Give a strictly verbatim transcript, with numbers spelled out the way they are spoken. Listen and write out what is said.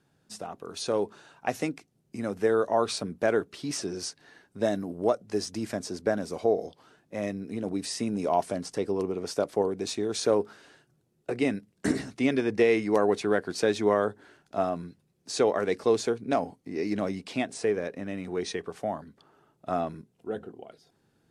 stopper. So I think, you know, there are some better pieces than what this defense has been as a whole. And, you know, we've seen the offense take a little bit of a step forward this year. So, again, at the end of the day, you are what your record says you are. Um, so are they closer? No. You know, you can't say that in any way, shape, or form. Um, record-wise.